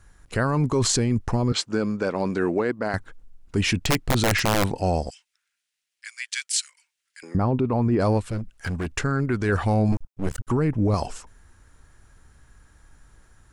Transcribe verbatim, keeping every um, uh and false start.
Karam Gosain promised them that on their way back they should take possession of all. And they did so, and mounted on the elephant and returned to their home with great wealth.